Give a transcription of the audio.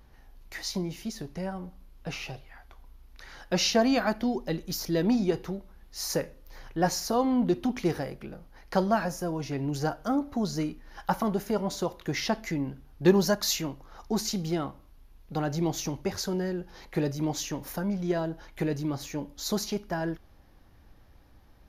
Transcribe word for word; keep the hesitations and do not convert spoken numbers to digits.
Que signifie ce terme al-shari'atu? Al-shari'atu al-islamiyatu, c'est la somme de toutes les règles qu'Allah Azza wa Jal nous a imposées afin de faire en sorte que chacune de nos actions, aussi bien dans la dimension personnelle que la dimension familiale, que la dimension sociétale,